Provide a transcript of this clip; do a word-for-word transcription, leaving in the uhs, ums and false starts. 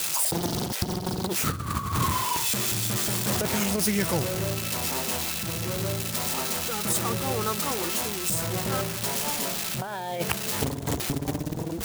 That was a vehicle. I'm going, I'm going, please. Bye.